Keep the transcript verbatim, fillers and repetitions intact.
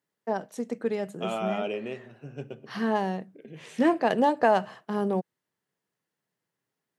が、ついてくるやつですああ、あね。れね。はい。なんかなんか、あの